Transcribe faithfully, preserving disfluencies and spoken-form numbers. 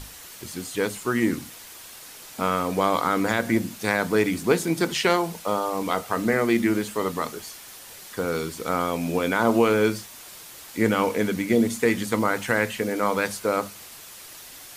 This is just for you. Uh, while I'm happy to have ladies listen to the show, um, I primarily do this for the brothers. Because um, when I was, you know, in the beginning stages of my attraction and all that stuff,